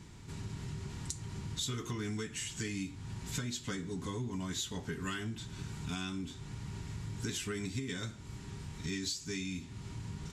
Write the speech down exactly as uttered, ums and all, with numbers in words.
circle in which the faceplate will go when I swap it round, and this ring here is the